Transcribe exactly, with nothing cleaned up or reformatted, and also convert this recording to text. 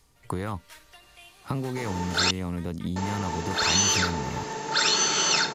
있고요. 한국에 온 지 어느덧 이 년하고도 반이 지났네요.